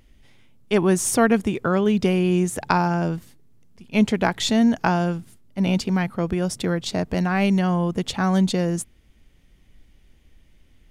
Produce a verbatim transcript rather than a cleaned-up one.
It was sort of the early days of the introduction of an antimicrobial stewardship, and I know the challenges